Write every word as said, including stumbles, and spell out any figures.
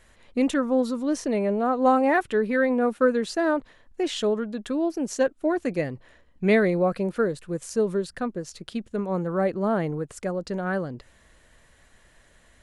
Intervals of listening, and not long after, hearing no further sound, they shouldered the tools and set forth again, Mary walking first with Silver's compass to keep them on the right line with Skeleton Island.